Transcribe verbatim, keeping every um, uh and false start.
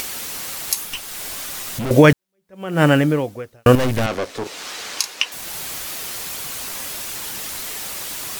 mugwanja maita manana ni mirongo itano na ithathatũ